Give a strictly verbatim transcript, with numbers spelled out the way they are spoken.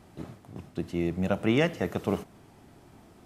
вот эти мероприятия, о которых